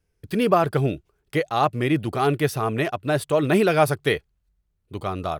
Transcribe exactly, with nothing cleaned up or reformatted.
اتنی بار کہوں کہ آپ میری دکان کے سامنے اپنا اسٹال نہیں لگا سکتے؟ (دکاندار)